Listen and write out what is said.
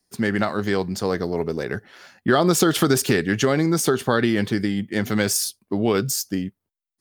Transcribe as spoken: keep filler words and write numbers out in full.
It's maybe not revealed until like a little bit later. You're on the search for this kid. You're joining the search party into the infamous woods, the